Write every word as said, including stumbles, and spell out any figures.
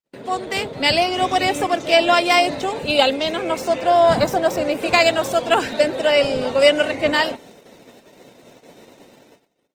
Me alegro por eso, porque él lo haya hecho y al menos nosotros, eso no significa que nosotros dentro del gobierno regional